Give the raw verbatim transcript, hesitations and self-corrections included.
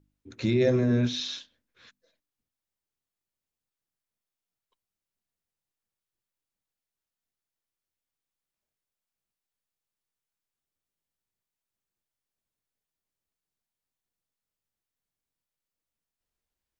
pequenas.